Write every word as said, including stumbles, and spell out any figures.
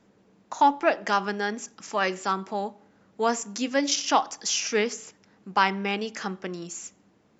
corporate governance for example was given short shrifts by many companies